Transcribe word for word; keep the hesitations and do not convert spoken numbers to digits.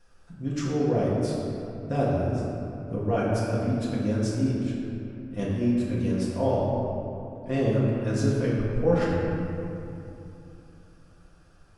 Mutual rights, that is, the rights of each against each, and each against all, and as if a proportion